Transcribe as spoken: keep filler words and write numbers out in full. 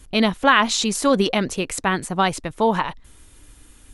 In a flash, she saw the empty expanse of ice before her.